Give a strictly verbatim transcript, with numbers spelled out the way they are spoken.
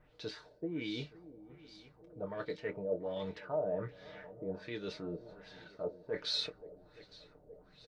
to see the market taking a long time. You can see this is a six